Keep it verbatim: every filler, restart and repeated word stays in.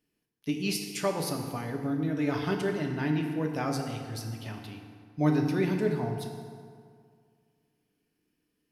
The East Troublesome Fire burned nearly one hundred ninety-four thousand acres in the county, more than three hundred homes,